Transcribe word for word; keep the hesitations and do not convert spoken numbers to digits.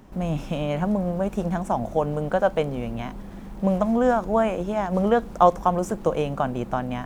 แหมถ้ามึงไม่ทิ้งทั้งสองคนมึงก็จะเป็นอยู่อย่างเงี้ยมึงต้องเลือกเว้ยไอ้เหี้ยมึงเลือกเอาความรู้สึกตัวเองก่อนดีตอนเนี้ย